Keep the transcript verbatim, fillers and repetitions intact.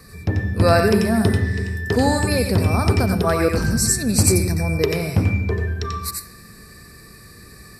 悪いな。こう見えてもあんたの舞を楽しみにしていたもんでね。